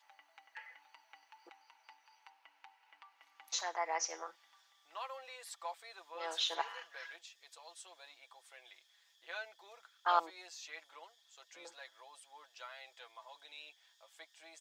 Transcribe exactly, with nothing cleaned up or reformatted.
是要带闸蟹吗？ Not only is coffee the world's favorite beverage, it's also very eco-friendly. Here in Coorg, coffee is shade-grown, so trees like rosewood, giant uh, mahogany, uh, fig trees